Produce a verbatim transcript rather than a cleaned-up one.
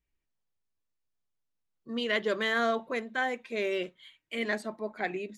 Mira, yo me he dado cuenta de que en las apocalipsis